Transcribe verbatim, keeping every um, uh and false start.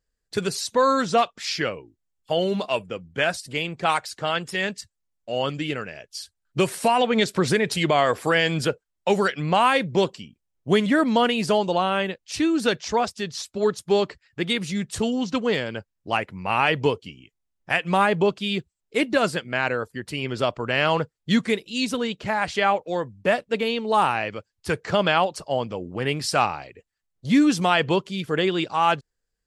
to the Spurs Up Show, home of the best Gamecocks content on the internet. The following is presented to you by our friends over at MyBookie. When your money's on the line, choose a trusted sports book that gives you tools to win, like MyBookie. At MyBookie, it doesn't matter if your team is up or down. You can easily cash out or bet the game live to come out on the winning side. Use MyBookie for daily odds